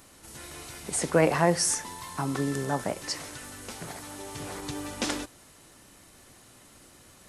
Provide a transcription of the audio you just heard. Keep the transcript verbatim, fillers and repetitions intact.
It's a great house and we love it.